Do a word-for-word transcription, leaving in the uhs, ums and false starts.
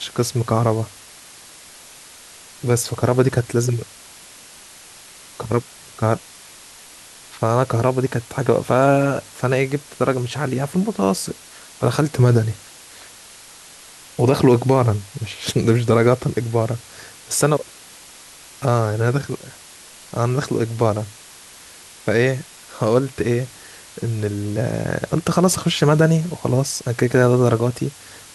قسم كهرباء. بس فكهرباء دي كانت لازم. كهرباء. كهر... فانا كهرباء دي كانت حاجه ف... فانا ايه جبت درجه مش عاليه في المتوسط. فدخلت مدني. ودخله اجبارا مش ده مش درجات اجبارا. بس انا. اه يعني انا داخل. انا داخله اجبارا. فايه. قلت ايه. ان ال... قلت خلاص اخش مدني وخلاص انا كده كده ده درجاتي.